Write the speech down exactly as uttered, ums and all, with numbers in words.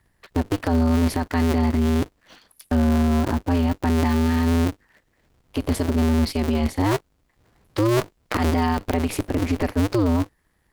Tapi kalau misalkan dari uh, apa ya pandangan kita sebagai manusia biasa tuh ada prediksi-prediksi tertentu loh.